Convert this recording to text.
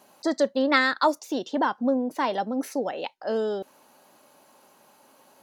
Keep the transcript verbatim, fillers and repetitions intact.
จุดๆนี้นะเอาสีที่แบบมึงใส่แล้วมึงสวยอ่ะเออ